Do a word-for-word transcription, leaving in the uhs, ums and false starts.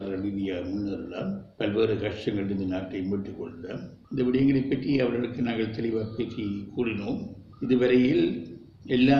ரீதியாக முன்னெல்லாம் பல்வேறு கஷ்டங்கள் இந்த நாட்டை மீட்டுக் கொள்ள இந்த விடயங்களை பற்றி அவர்களுக்கு நாங்கள் தெளிவாக பேசி கூறினோம். இதுவரையில் எல்லா